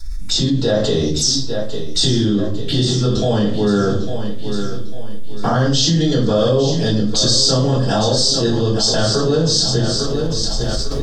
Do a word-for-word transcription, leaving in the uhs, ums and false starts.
two decades, two decades to decades. get to the point where, point where I'm shooting a bow and to someone else it looks effortless. effortless.